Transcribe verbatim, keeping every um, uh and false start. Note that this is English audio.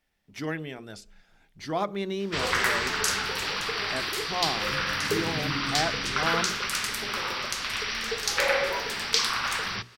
Join me on this. Drop me an email today at Tom, T O M, at Tom.